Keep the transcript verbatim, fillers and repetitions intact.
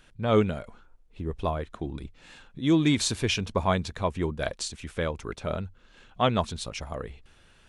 "No, no," he replied coolly. "You'll leave sufficient behind to cover your debts if you fail to return. I'm not in such a hurry."